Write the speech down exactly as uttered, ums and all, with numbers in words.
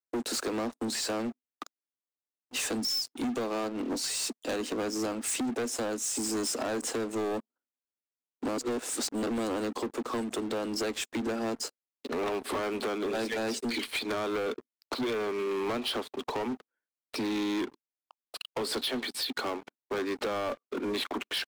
Gutes gemacht, muss ich sagen. Ich finde es überragend, muss ich ehrlicherweise sagen. Viel besser als dieses alte, wo was immer in eine Gruppe kommt und dann sechs Spiele hat. Ja, und vor allem dann in Finale äh, Mannschaften kommen, die aus der Champions League kamen, weil die da nicht gut gespielt